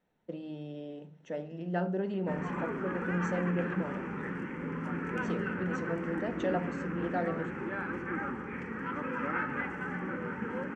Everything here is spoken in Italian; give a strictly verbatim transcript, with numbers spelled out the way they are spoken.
Cioè l'albero di limone si fa proprio con i semi del limone. Sì, quindi secondo te c'è la possibilità che mi...